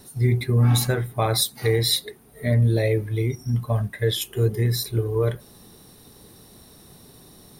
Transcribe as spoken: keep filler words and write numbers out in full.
The tunes are fast-paced and lively, in contrast to the slower